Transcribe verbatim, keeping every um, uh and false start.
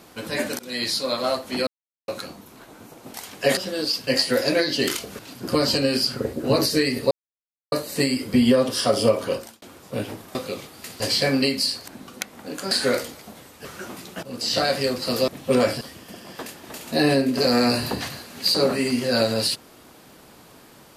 Protect the so allowed beyond. The question is extra energy. The question is, what's the what's the biyod chazaka? Hashem needs extra. It's shayach yod chazaka. And uh, so the uh,